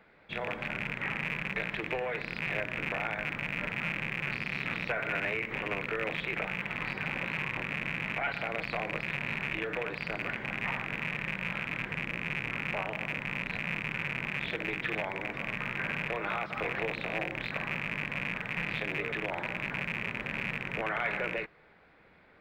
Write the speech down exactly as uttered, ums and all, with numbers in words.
Children. We got two boys, Kevin and Brian. Seven and eight, and a little girl, Shiva. Last time I saw him was a year ago, December. Well, shouldn't be too long. One hospital close to home, so shouldn't be too long. Wonder how he's gonna make